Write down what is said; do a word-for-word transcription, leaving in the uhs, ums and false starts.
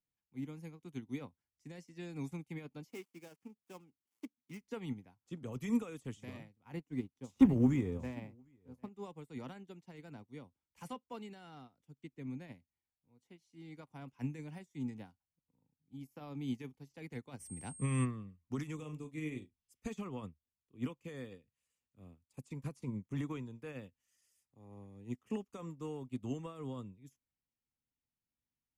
뭐 이런 생각도 들고요. 지난 시즌 우승팀이었던 첼시가 승점 십일 점입니다. 지금 몇 위인가요, 첼시가? 네, 아래쪽에 있죠. 십오 위예요. 네, 선두와 벌써 열한 점 차이가 나고요. 다섯 번이나 졌기 때문에 어, 첼시가 과연 반등을 할 수 있느냐. 이 싸움이 이제부터 시작이 될 것 같습니다. 음, 무리뉴 감독이 스페셜 원 이렇게 어, 자칭 타칭 불리고 있는데 어, 이 클롭 감독이 노멀 원